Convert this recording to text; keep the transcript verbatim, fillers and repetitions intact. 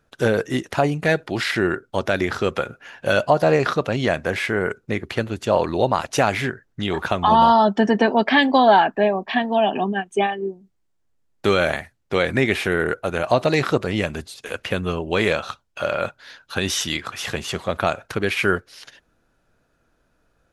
呃，一他应该不是奥黛丽·赫本，呃，奥黛丽·赫本演的是那个片子叫《罗马假日》，你有看过吗？哦，对对对，我看过了，对，我看过了《罗马假日》。对对，那个是呃，对，奥黛丽·赫本演的呃片子，我也呃很喜很喜欢看，特别是